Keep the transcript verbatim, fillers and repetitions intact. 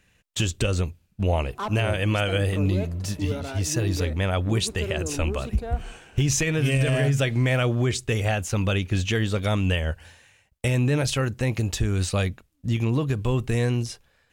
just doesn't want it. Now, in my, and he, he said, he's like, man, I wish they had somebody. He's saying it yeah. different. He's like, man, I wish they had somebody, because Jerry's like, I'm there. And then I started thinking too, it's like, you can look at both ends.